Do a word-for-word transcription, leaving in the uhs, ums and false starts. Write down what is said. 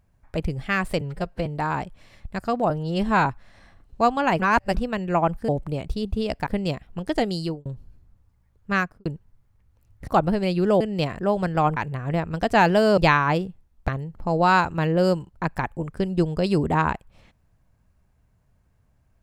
ไปถึงห้าเซนก็เป็นได้นะเขาบอกอย่างนี้ค่ะว่าเมื่อไหร่แต่ที่มันร้อนขึ้นเนี่ยที่ที่อากาศขึ้นเนี่ยมันก็จะมียุงมากขึ้นก่อนไม่เคยเป็นในยุโรปขึ้นเนี่ยโลกมันร้อนอากาศหนาวเนี่ยมันก็จะเริ่มย้ายกันเพราะว่ามันเริ่มอากาศอุ่นขึ้นยุงก็อยู่ได้